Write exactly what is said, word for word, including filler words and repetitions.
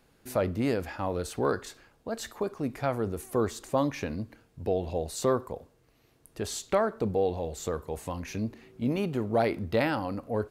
idea of how this works, let's quickly cover the first function, bolt hole circle. To start the bolt hole circle function, you need to write down or